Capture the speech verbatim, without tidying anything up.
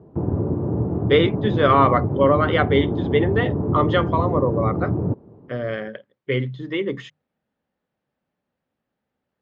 Beylikdüzü, aa bak oralar ya, Beylikdüzü benim de amcam falan var oralarda. Ee, Beylikdüzü değil de küçük.